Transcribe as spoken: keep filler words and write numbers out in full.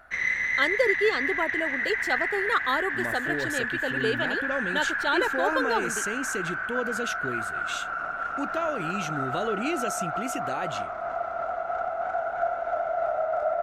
అందరికీ అందుబాటులో ఉండే చవకైన ఆరోగ్య సంరక్షణ ఎంపికలు లేవని నాకు చాలా కోపంగా ఉంది. A essência de todas as coisas. O taoísmo valoriza a simplicidade.